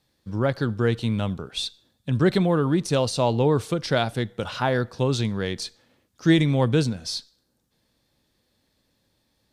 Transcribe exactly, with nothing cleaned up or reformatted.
record-breaking numbers. And brick-and-mortar retail saw lower foot traffic but higher closing rates, creating more business.